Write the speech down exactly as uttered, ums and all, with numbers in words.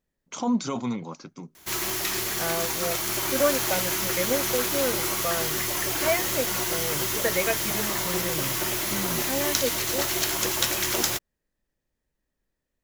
처음 들어보는 것 같아 또. 아, 뭐 그러니까는 그 레몬꽃은 약간 그 하얀색이고 진짜 내가 기준으로 보이는 음. 하얀색이고